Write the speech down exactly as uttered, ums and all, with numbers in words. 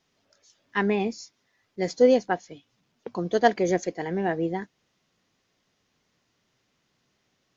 A més, l'estudi es va fer, com tot el que jo he fet a la meva vida